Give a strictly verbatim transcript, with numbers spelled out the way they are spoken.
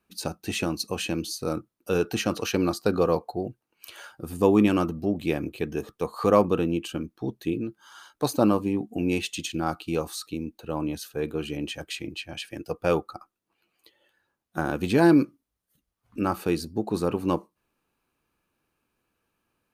lipca tysiąc osiemnastego roku w Wołyniu nad Bugiem, kiedy to chrobry niczym Putin postanowił umieścić na kijowskim tronie swojego zięcia, księcia Świętopełka. Widziałem na Facebooku zarówno